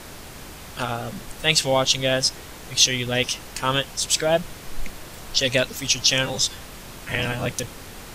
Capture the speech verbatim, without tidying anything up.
Um, thanks for watching, guys. Make sure you like, comment, subscribe. Check out the featured channels, and I like to